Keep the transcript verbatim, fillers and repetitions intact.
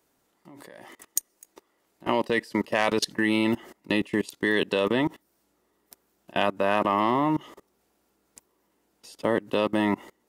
Okay. Now we'll take some Caddis Green Nature Spirit dubbing, add that on, start dubbing